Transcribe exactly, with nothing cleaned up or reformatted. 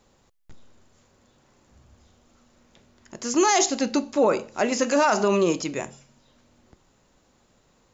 а ты знаешь что ты тупой алиса гораздо умнее тебя